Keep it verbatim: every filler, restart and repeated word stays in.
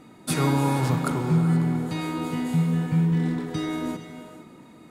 Все вокруг